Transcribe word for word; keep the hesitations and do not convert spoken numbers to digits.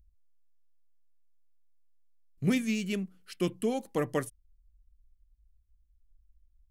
Мы видим, что ток пропорциональный